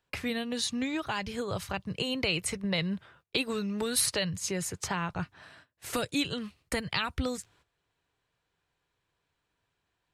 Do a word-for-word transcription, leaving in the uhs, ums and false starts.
kvindernes nye rettigheder fra den ene dag til den anden. Ikke uden modstand, siger Satara. For ilden, den er blevet